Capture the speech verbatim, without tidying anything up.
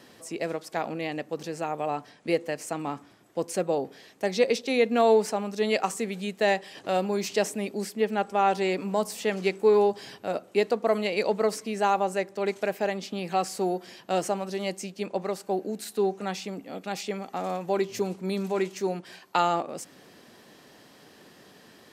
Evropská unie nepodřezávala větev sama pod sebou. Takže ještě jednou, samozřejmě asi vidíte můj šťastný úsměv na tváři, moc všem děkuju. Je to pro mě i obrovský závazek, tolik preferenčních hlasů. Samozřejmě cítím obrovskou úctu k našim, k našim voličům, k mým voličům a